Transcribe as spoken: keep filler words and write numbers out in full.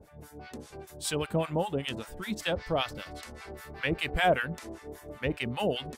Silicone molding is a three-step process. Make a pattern, make a mold,